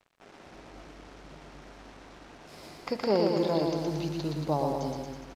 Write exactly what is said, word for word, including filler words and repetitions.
Какая играет в убитую балди?